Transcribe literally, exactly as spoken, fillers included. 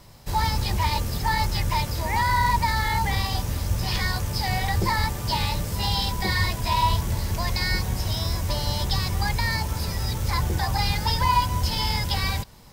Hold your pets, hold your pets, we're on our way to help turtles hunt and save the day. We're not too big and we're not too tough, but when we work together.